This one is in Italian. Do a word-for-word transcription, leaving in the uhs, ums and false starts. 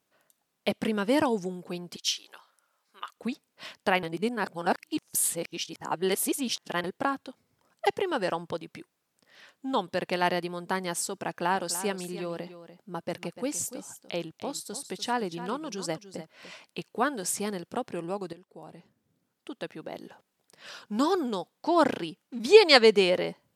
È primavera ovunque in Ticino, ma qui, tra i di con la chipse che si tavole si si nel prato, è primavera un po' di più. Non perché l'area di montagna sopra Claro, Claro sia, migliore, sia migliore, ma perché, ma perché questo, questo è il posto, è il posto speciale, speciale di nonno Giuseppe, Giuseppe e quando si è nel proprio luogo del cuore, tutto è più bello. Nonno, corri, vieni a vedere!